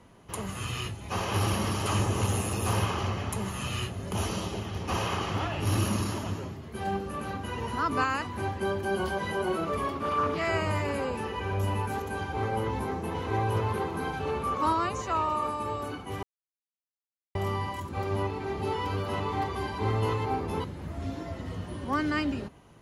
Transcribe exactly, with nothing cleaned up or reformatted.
Not bad. Yay! Coin show. one ninety.